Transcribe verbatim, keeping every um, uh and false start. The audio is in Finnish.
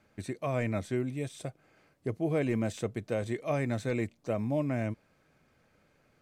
olisi aina syljessä ja puhelimessa pitäisi aina selittää moneen.